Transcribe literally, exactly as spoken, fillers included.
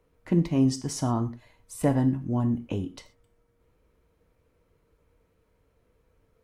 contains the song seven one eight.